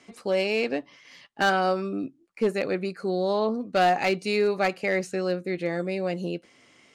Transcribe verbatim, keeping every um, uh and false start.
played um, because it would be cool. But I do vicariously live through Jeremy when he